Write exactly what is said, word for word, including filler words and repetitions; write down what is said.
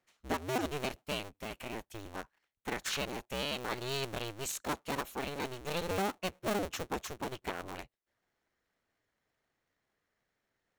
davvero divertente e creativa. Tra scene a tema, libri, biscotti alla farina di grillo e poi un ciupa ciupa di camere.